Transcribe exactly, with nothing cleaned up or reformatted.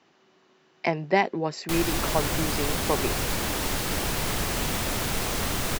And that was really confusing for me.